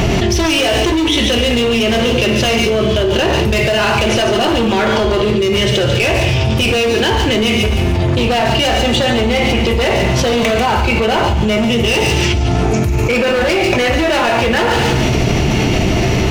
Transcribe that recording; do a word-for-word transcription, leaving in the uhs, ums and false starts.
So ಈ ಹತ್ತು ನಿಮಿಷದಲ್ಲಿ ನೀವು ಏನಾದ್ರು ಕೆಲಸ ಇದ್ದು ಅಂತಂದ್ರೆ ಬೇಕಾದ್ರೆ ಆ ಕೆಲಸ ಕೂಡ ನೀವು ಮಾಡ್ಕೋಬಹುದು ನೆನೆಯಷ್ಟೊತ್ತಿಗೆ. ಈಗ ಇದನ್ನ ನೆನೆ ಈಗ ಅಕ್ಕಿ ಹತ್ತು ನಿಮಿಷ ನೆನೆಯಕ್ಕೆ ಇಟ್ಟಿದೆ. ಸೊ ಇವಾಗ ಅಕ್ಕಿ ಕೂಡ ನೆನೆದಿದೆ. ಈಗ ನೋಡಿ ನೆನೆದಿರೋ ಅಕ್ಕಿನ